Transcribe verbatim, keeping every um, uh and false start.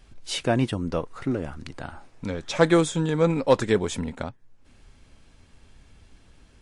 시간이 좀 더 흘러야 합니다. 네, 차 교수님은 어떻게 보십니까?